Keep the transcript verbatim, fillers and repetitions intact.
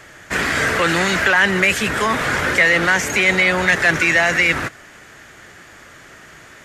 Con un Plan México que además tiene una cantidad de